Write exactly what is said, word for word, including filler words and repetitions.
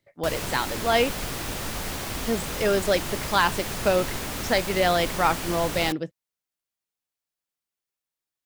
what it sounded like. Because it was like the classic folk psychedelic rock and roll band with